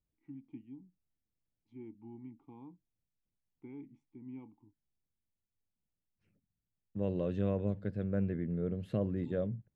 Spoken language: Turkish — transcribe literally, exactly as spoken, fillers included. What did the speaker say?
Gültekin, C. Bumin Kağan, D. İstemiyabgu. Vallahi cevabı hakikaten ben de bilmiyorum. Sallayacağım.